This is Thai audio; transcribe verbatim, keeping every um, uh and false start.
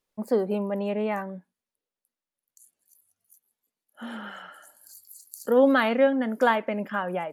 หนังสือพิมพ์วันนี้หรือยัง รู้ไหมเรื่องนั้นกลายเป็นข่าวใหญ่